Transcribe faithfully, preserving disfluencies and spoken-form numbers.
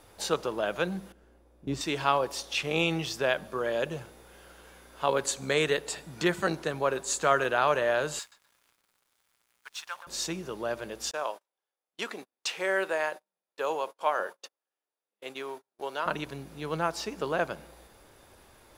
So the leaven, you see how it's changed that bread, how it's made it different than what it started out as. But you don't see the leaven itself. You can tear that dough apart, and you will not even you will not see the leaven.